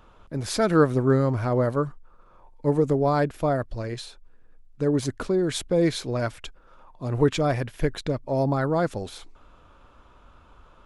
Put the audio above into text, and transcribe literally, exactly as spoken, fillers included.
In the center of the room, however, over the wide fireplace, there was a clear space left on which I had fixed up all my rifles.